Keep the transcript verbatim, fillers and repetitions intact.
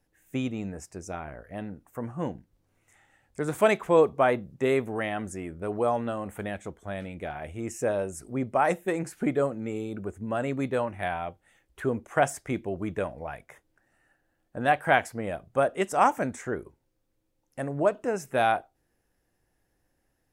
feeding this desire, and from whom? There's a funny quote by Dave Ramsey, the well-known financial planning guy. He says, "We buy things we don't need with money we don't have to impress people we don't like." And that cracks me up, but it's often true. And what does that